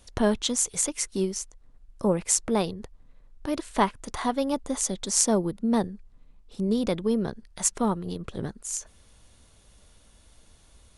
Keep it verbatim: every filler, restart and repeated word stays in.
purchase is excused or explained by the fact that having a desert to sow with men, he needed women as farming implements.